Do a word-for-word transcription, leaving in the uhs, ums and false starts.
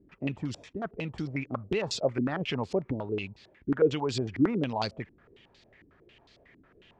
and to step into the abyss of the National Football League because it was his dream in life to